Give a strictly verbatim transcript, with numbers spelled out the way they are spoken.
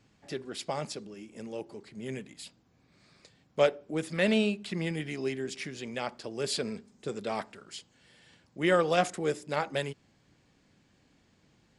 acted responsibly in local communities. But with many community leaders choosing not to listen to the doctors, we are left with not many